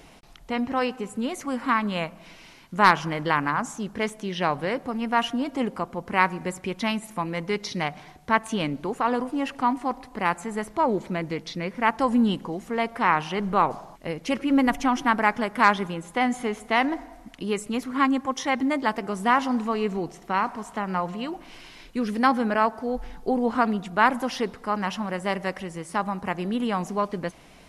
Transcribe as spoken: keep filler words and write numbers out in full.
Ten projekt jest niesłychanie ważny dla nas i prestiżowy, ponieważ nie tylko poprawi bezpieczeństwo medyczne pacjentów, ale również komfort pracy zespołów medycznych, ratowników, lekarzy, bo cierpimy na wciąż na brak lekarzy, więc ten system jest niesłychanie potrzebny, dlatego zarząd województwa postanowił już w nowym roku uruchomić bardzo szybko naszą rezerwę kryzysową, prawie milion złotych bez